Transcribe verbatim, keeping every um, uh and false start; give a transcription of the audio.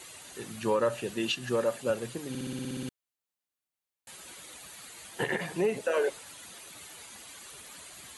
coğrafya, değişik coğrafyalardaki milli... Neyse abi.